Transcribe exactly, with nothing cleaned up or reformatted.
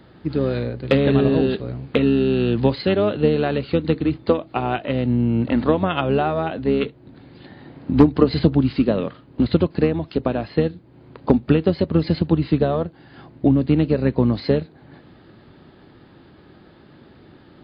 Del el, tema de los abusos, el vocero de la Legión de Cristo a, en, en Roma hablaba de, de un proceso purificador. Nosotros creemos que para hacer completo ese proceso purificador uno tiene que reconocer